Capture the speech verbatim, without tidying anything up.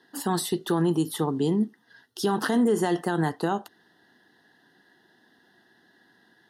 fait ensuite tourner des turbines qui entraînent des alternateurs